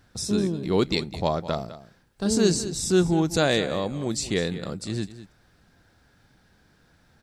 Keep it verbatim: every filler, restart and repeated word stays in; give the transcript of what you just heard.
是有点夸大，但是似乎在呃目前呃，即使